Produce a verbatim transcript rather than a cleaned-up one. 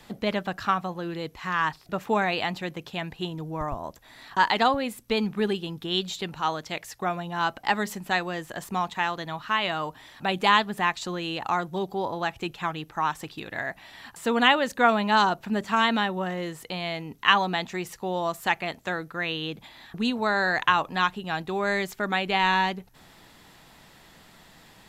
a bit of a convoluted path before I entered the campaign world. Uh, I'd always been really engaged in politics growing up. Ever since I was a small child in Ohio, my dad was actually our local elected county prosecutor. So when I was growing up, from the time I was in elementary school, second, third grade, we were out knocking on doors for my dad.